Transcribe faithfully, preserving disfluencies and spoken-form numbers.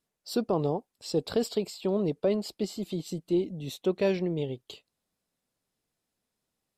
Cependant, cette restriction n'est pas une spécificité du stockage numérique.